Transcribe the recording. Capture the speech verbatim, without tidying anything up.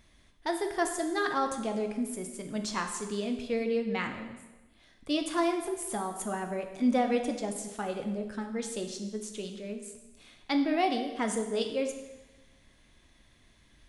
as a custom not altogether consistent with chastity and purity of manners. The Italians themselves, however, endeavored to justify it in their conversations with strangers, and Baretti has of late years